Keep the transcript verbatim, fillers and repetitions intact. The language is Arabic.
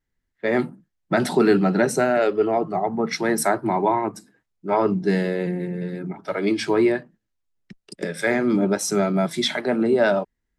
فاهم؟ بدخل المدرسة بنقعد نعبط شوية ساعات مع بعض، نقعد آه، محترمين شوية. آه، فاهم؟ بس ما ما فيش حاجة اللي هي